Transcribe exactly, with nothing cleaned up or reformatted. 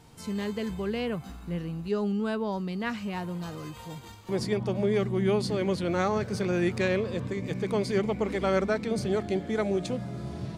Nacional del Bolero le rindió un nuevo homenaje a don Adolfo. Me siento muy orgulloso, emocionado de que se le dedique a él este, este concierto, porque la verdad que es un señor que inspira mucho.